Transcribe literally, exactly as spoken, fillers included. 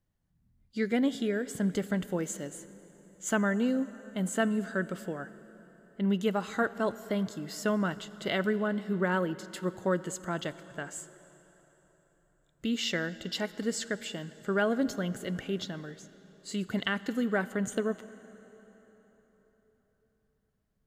You're going to hear some different voices. Some are new, and some you've heard before. And we give a heartfelt thank you so much to everyone who rallied to record this project with us. Be sure to check the description for relevant links and page numbers so you can actively reference the report